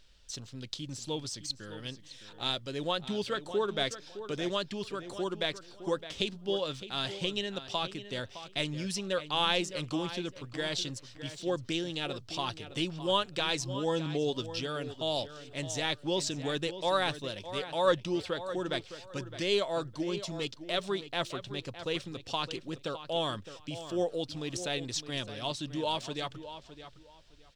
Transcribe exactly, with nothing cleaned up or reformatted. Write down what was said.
from the Kedon Slovis experiment, uh, but they want dual threat quarterbacks, but they want dual threat quarterbacks who are capable of uh, hanging in the pocket there and using their eyes and going through the progressions before bailing out of the pocket. They want guys more in the mold of Jaren Hall and Zach Wilson, where they are athletic, they are a dual threat quarterback, but they are going to make every effort to make a play from the pocket with their arm before ultimately deciding to scramble. They also do offer the opportunity